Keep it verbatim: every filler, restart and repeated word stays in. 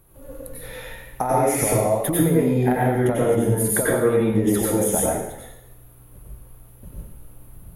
I saw too many advertisements covering this website.